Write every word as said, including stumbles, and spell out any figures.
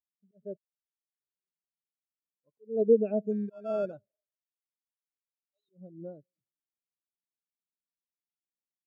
وكل بدعة ضلالة. أيها الناس،